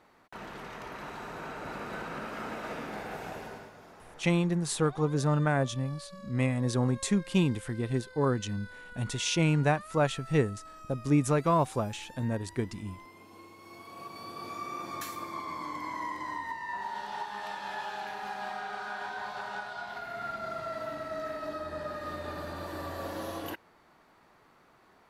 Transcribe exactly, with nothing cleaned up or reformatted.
Chained in the circle of his own imaginings, man is only too keen to forget his origin and to shame that flesh of his that bleeds like all flesh and that is good to eat.